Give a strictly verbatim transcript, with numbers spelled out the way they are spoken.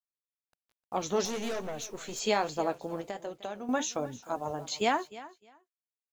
Els dos idiomes oficials de la comunitat autònoma són el valencià